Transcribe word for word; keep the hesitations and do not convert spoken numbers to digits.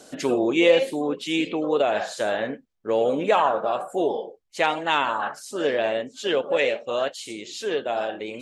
主耶稣基督的神，荣耀的父，将那赐人智慧和启示的灵